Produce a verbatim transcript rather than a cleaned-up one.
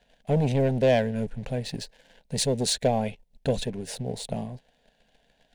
Only here and there in open places they saw the sky dotted with small stars.